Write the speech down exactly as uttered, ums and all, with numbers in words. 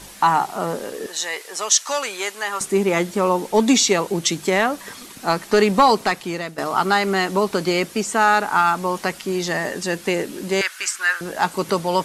A že zo školy jedného z tých riaditeľov odišiel učiteľ, ktorý bol taký rebel. A najmä bol to dejepisár a bol taký, že, že tie dejepisné, ako to bolo